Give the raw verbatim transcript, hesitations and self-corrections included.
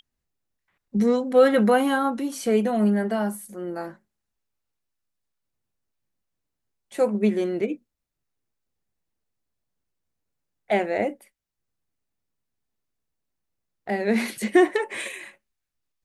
Bu böyle bayağı bir şeyde oynadı aslında. Çok bilindik. Evet. Evet.